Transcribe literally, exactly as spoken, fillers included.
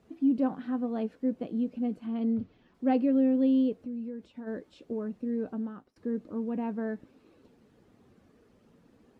If you don't have a life group that you can attend regularly through your church or through a MOPS group or whatever,